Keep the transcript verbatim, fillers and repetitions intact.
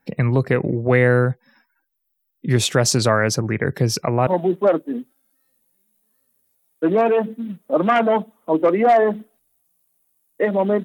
and look at where your stresses are as a leader, because a lot. Muy fuerte. Señores, hermanos, autoridades, es momento.